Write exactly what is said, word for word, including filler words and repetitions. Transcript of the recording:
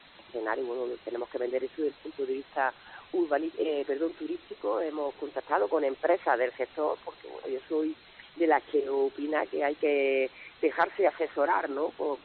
y bueno, tenemos que vender eso desde el punto de vista urbaní eh, perdón, turístico. Hemos contactado con empresas del sector, porque bueno, yo soy de las que opina que hay que dejarse asesorar, ¿no?, por,